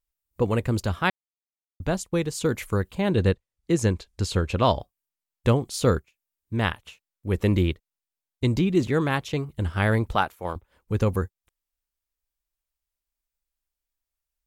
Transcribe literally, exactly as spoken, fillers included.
But when it comes to hiring, the best way to search for a candidate isn't to search at all. Don't search, match with Indeed. Indeed is your matching and hiring platform with over